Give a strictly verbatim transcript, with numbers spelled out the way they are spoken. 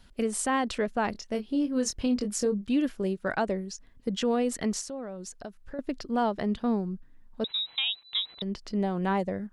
It is sad to reflect that he who has painted so beautifully for others the joys and sorrows of perfect love and home was to know neither.